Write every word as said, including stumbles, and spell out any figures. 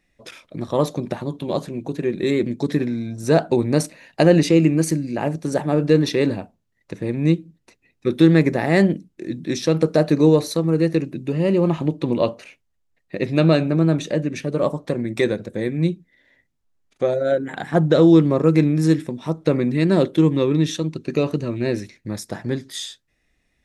انا خلاص كنت هنط من القطر من كتر الايه، من كتر الزق والناس. انا اللي شايل الناس، اللي عارف انت الزحمه ده اللي شايلها. انت فاهمني؟ قلت لهم يا جدعان الشنطه بتاعتي جوه السمره ديت، ادوها لي وانا هنط من القطر. انما انما انا مش قادر مش قادر اقف اكتر من كده. انت فاهمني؟ فلحد اول ما الراجل نزل في محطه من هنا، قلت له منورين الشنطه، انت كده واخدها ونازل. ما استحملتش.